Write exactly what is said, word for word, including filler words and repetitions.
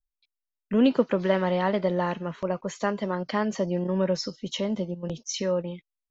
L'unico problema reale dell'arma fu la costante mancanza di un numero sufficiente di munizioni.